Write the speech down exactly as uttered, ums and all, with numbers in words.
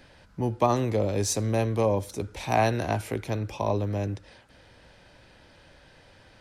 Mubanga is a member of the Pan-African Parliament.